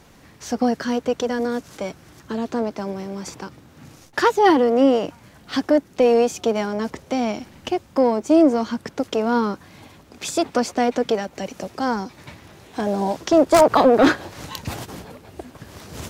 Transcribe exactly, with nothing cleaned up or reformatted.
すごい快適だなって改めて思いました。カジュアルに履くっていう意識ではなくて、結構ジーンズを履く時はピシッとしたい時だったりとか、あの緊張感が